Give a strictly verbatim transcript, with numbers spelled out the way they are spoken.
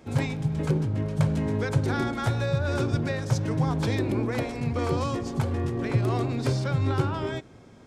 Me, the time I love the best, watching rainbows play on the sunlight.